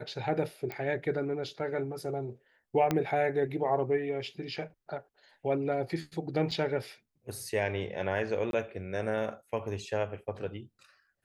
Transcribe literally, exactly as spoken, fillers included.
كانش هدف في الحياة كده إن أنا أشتغل مثلًا وأعمل حاجة، أجيب عربية، أشتري شقة، والّا في فقدان شغف؟ بُص، يعني أنا عايز أقول لك إن أنا فاقد الشغف الفترة دي،